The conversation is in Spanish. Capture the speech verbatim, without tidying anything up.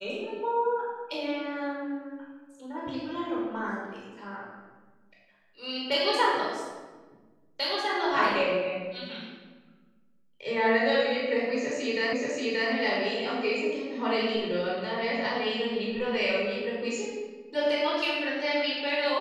Em, una película romántica. Mm, tengo esas dos. Tengo esas dos Ah, ok, ahí. ok. Ujú. Eh, hablando de Orgullo y Prejuicio, sí, yo también me la vi, aunque dicen que es mejor el libro. ¿Alguna vez has leído el libro de Orgullo y Prejuicio? Lo tengo aquí enfrente de mí, pero